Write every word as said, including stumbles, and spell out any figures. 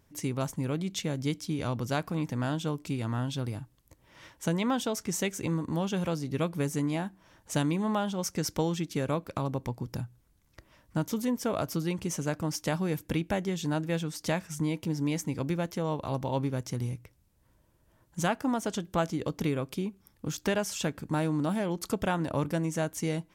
vlastní rodičia, deti alebo zákonité manželky a manželia. Za nemanželský sex im môže hroziť rok väzenia, za mimomanželské spolužitie rok alebo pokuta. Na cudzincov a cudzinky sa zákon vzťahuje v prípade, že nadviažu vzťah s niekým z miestnych obyvateľov alebo obyvateľiek. Zákon má začať platiť o tri roky, už teraz však majú mnohé ľudskoprávne organizácie